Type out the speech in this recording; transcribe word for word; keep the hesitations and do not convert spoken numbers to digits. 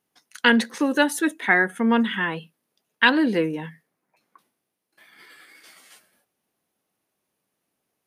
and clothe us with power from on high. Alleluia.